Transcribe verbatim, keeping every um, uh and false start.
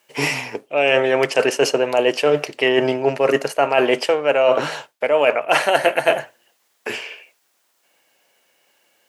Oye, me dio mucha risa eso de mal hecho, que, que ningún burrito está mal hecho, pero, pero bueno.